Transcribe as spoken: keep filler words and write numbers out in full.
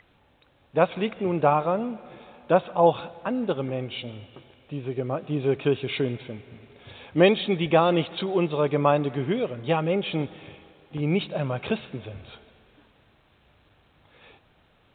Das liegt nun daran, dass auch andere Menschen diese, Geme- diese Kirche schön finden. Menschen, die gar nicht zu unserer Gemeinde gehören. Ja, Menschen, die nicht einmal Christen sind.